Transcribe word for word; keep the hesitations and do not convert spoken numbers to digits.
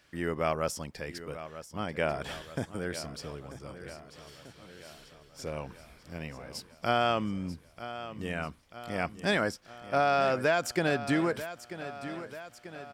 You about wrestling takes, but wrestling my takes God, there's some silly ones out there. So, anyways, um, yeah, yeah. Anyways, uh, that's gonna do it. That's gonna do it. That's gonna.